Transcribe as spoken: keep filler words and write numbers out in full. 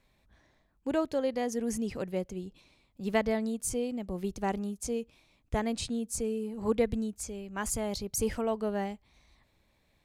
Budou to lidé z různých odvětví, divadelníci nebo výtvarníci, tanečníci, hudebníci, maséři, psychologové.